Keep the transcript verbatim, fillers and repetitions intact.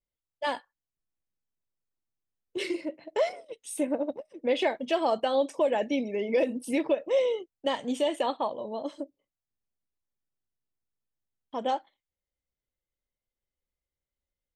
那行，没事儿，正好当拓展地理的一个机会。那你现在想好了吗？好的，